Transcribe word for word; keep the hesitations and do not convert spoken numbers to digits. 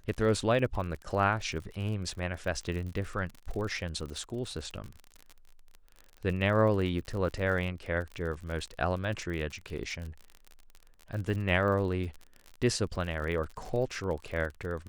It throws light upon the clash of aims manifested in different portions of the school system. The narrowly utilitarian character of most elementary education, and the narrowly disciplinary or cultural character of